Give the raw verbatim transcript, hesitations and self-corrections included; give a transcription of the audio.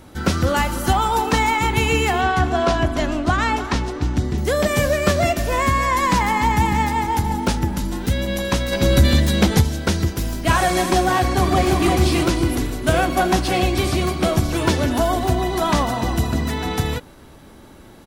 Like so many others in life, do they really care? Gotta live your life the way you choose. Learn from the changes you go through and hold